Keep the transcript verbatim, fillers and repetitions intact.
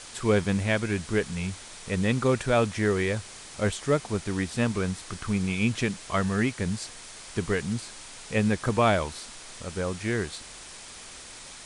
to have inhabited Brittany and then go to Algeria are struck with the resemblance between the ancient Armoricans, the Britons, and the Kabyles of Algiers.